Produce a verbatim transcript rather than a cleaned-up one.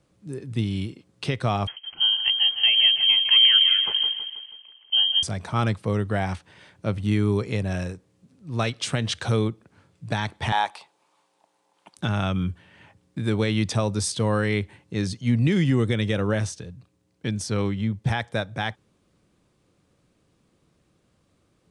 the, the kickoff, this iconic photograph of you in a light trench coat, backpack. Um, the way you tell the story is you knew you were going to get arrested. And so you packed that back